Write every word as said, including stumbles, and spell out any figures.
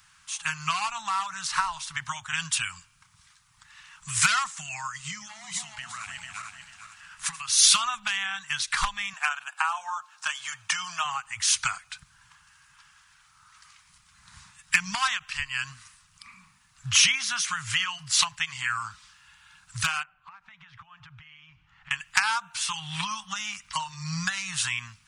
and not allowed his house to be broken into. Therefore, you also be ready. For the Son of Man is coming at an hour that you do not expect. In my opinion, Jesus revealed something here that I think is going to be an absolutely amazing